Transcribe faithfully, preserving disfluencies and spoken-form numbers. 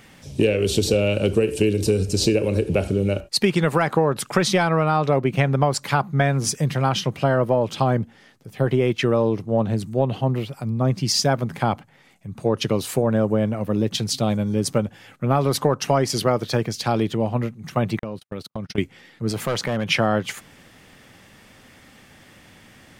Yeah, it was just a, a great feeling to, to see that one hit the back of the net. Speaking of records, Cristiano Ronaldo became the most capped men's international player of all time. The thirty-eight-year-old won his one hundred ninety-seventh cap in Portugal's four nil win over Liechtenstein and Lisbon. Ronaldo scored twice as well to take his tally to one hundred twenty goals for his country. It was the first game in charge